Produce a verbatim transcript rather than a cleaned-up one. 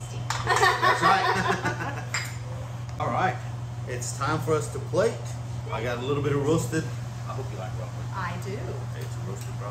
That's right. All right, it's time for us to plate. I got a little bit of roasted. I hope you like broccoli. I do. It's roasted broccoli.